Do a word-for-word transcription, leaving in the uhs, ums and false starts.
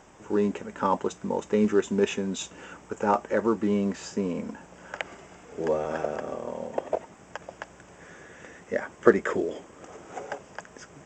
Wolverine can accomplish the most dangerous missions without ever being seen. Wow. Yeah, pretty cool.